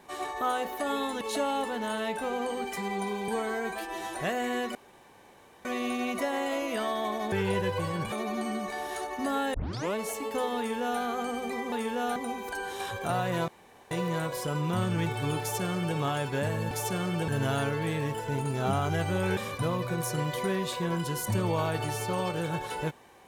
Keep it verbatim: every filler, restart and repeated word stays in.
I found a job and I go to work every day on it again. My bicycle you love, you loved. I am picking up some unread books under my bed, under, and I really think I never. No concentration, just a wide disorder.